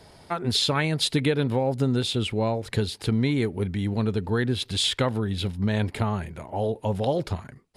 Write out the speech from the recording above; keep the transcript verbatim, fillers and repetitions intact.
in science to get involved in this as well? Because to me, it would be one of the greatest discoveries of mankind all, of all time.